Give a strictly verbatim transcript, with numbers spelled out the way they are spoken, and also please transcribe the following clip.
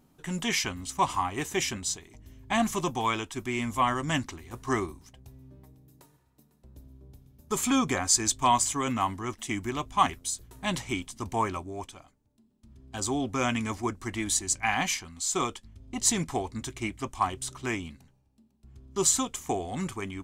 conditions for high efficiency and for the boiler to be environmentally approved. The flue gases pass through a number of tubular pipes and heat the boiler water. As all burning of wood produces ash and soot, it's important to keep the pipes clean. The soot formed when you